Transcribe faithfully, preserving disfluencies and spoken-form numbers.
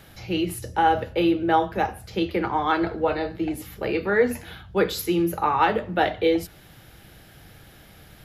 taste of a milk that's taken on one of these flavors, which seems odd, but is